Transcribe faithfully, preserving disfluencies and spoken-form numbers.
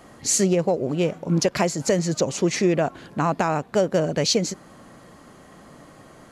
四月或五月，我们就开始正式走出去了，然后到各个的县市。